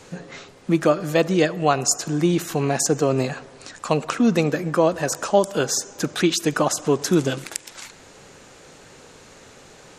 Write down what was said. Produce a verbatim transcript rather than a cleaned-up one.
we got ready at once to leave for Macedonia, concluding that God has called us to preach the gospel to them.